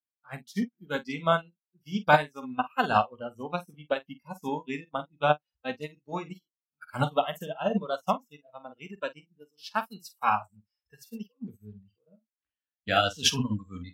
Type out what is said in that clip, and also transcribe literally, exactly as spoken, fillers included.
ein Typ, über den man wie bei so einem Maler oder so, weißt du, wie bei Picasso, redet man über, bei David Bowie nicht, man kann auch über einzelne Alben oder Songs reden, aber man redet bei denen über so Schaffensphasen. Das finde ich ungewöhnlich, oder? Ja, es ist schon ungewöhnlich.